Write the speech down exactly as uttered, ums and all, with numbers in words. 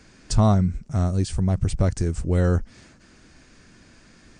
time, uh, at least from my perspective, where